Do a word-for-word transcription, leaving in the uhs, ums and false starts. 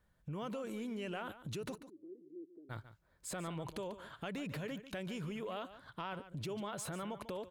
ᱱᱚᱣᱟ ᱫᱚ ᱤᱧ ᱧᱮᱞᱟ ᱡᱚᱛᱚ ᱥᱟᱱᱟᱢ ᱚᱠᱛᱚ ᱟᱹᱰᱤ ᱜᱷᱟᱹᱲᱤᱡ ᱛᱟᱸᱜᱤ ᱦᱩᱭᱩᱜᱼᱟ ᱟᱨ ᱡᱚᱢᱟᱜ ᱥᱟᱱᱟᱢ ᱚᱠᱛᱚ